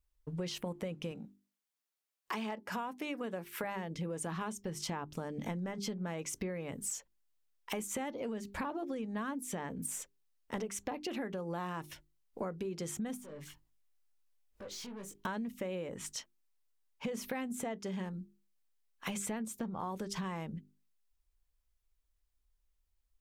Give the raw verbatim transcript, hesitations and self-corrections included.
Wishful thinking. I had coffee with a friend who was a hospice chaplain and mentioned my experience. I said it was probably nonsense and expected her to laugh or be dismissive, but she was unfazed. His friend said to him, "I sense them all the time."